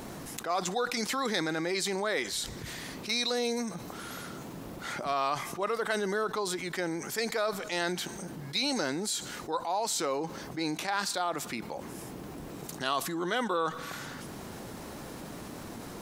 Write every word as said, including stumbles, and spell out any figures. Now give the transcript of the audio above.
God's working through him in amazing ways. Healing, uh, what other kinds of miracles that you can think of, and demons were also being cast out of people. Now, if you remember,